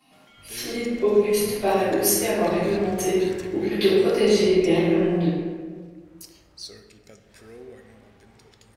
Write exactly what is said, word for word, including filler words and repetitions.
Philippe Auguste paraît aussi avoir réglementé, ou plutôt protégé, les règlements de